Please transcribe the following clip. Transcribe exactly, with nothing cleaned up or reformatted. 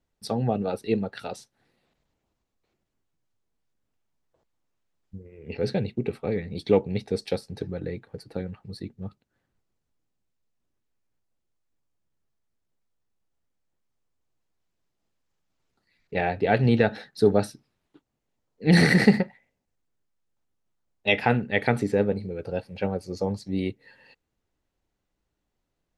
Song waren, war es eh immer krass. Hm, Ich weiß gar nicht, gute Frage. Ich glaube nicht, dass Justin Timberlake heutzutage noch Musik macht. Ja, die alten Lieder, sowas. Er kann, er kann sich selber nicht mehr übertreffen. Schau mal, so Songs wie